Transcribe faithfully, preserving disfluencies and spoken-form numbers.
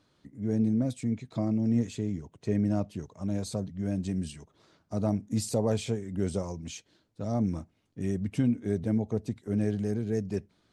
güvenilmez çünkü kanuni şey yok, teminatı yok, anayasal güvencemiz yok. Adam iç savaşı göze almış, tamam mı? E, bütün e, demokratik önerileri reddet.